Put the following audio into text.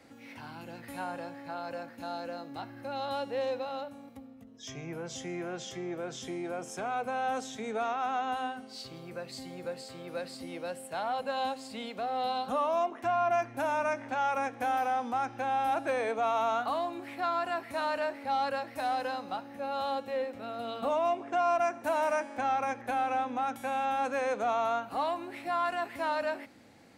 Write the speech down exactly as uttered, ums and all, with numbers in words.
Hara Hara Hara Hara Mahadeva, Shiva Shiva Shiva Shiva Sada Shiva, Shiva Shiva Shiva Shiva Sada Shiva, Om Hara Hara Hara Hara Mahadeva, Om Hara Hara Hara Hara Mahadeva, Om Hara Hara Hara Hara Mahadeva, Om Hara Hara